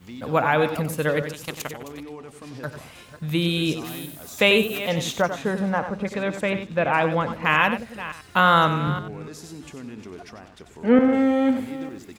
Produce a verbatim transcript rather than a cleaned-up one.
what I would consider a deconstruction. The faith and structures in that particular faith that I once had. Um, mm,